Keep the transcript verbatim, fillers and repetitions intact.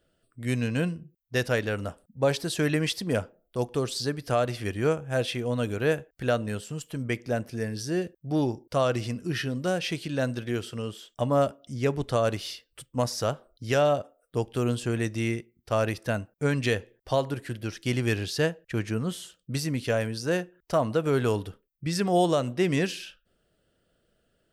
gününün detaylarına. Başta söylemiştim ya, doktor size bir tarih veriyor. Her şeyi ona göre planlıyorsunuz. Tüm beklentilerinizi bu tarihin ışığında şekillendiriyorsunuz. Ama ya bu tarih tutmazsa, ya doktorun söylediği tarihten önce paldır küldür geliverirse çocuğunuz, bizim hikayemizde tam da böyle oldu. Bizim oğlan Demir